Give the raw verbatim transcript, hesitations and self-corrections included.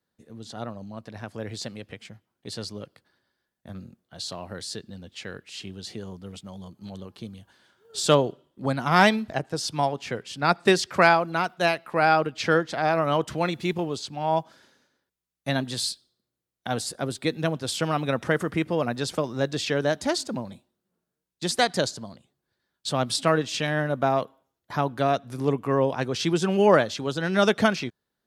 it was, I don't know, a month and a half later, he sent me a picture. He says, look, and I saw her sitting in the church. She was healed. There was no lo- more leukemia. So when I'm at the small church, not this crowd, not that crowd, a church, I don't know, twenty people was small, and I'm just, I was I was getting done with the sermon. I'm going to pray for people, and I just felt led to share that testimony, just that testimony. So I started sharing about how God, the little girl, I go, she was in Juarez. She wasn't in another country.